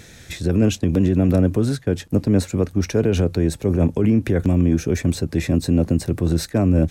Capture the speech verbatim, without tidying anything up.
zewnętrznych będzie nam dane pozyskać. Natomiast w przypadku Szczereza to jest program Olimpia. Mamy już osiemset tysięcy na ten cel pozyskane.